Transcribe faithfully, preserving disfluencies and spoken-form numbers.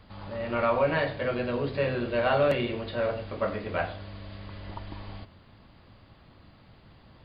Enhorabuena, espero que te guste el regalo y muchas gracias por participar.